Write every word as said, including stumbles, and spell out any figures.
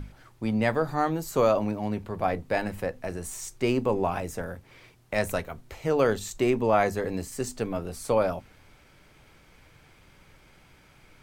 We never harm the soil, and we only provide benefit as a stabilizer, as like a pillar stabilizer in the system of the soil.